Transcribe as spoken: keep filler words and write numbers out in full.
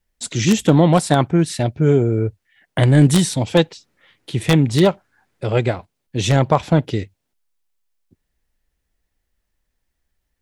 Parce que justement, moi, c'est un peu, c'est un peu euh, un indice, en fait, qui fait me dire, regarde, j'ai un parfum qui est